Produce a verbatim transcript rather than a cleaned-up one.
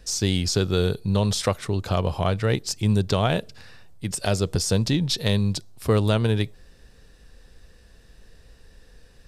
C, so the non-structural carbohydrates in the diet, it's as a percentage. And for a laminitic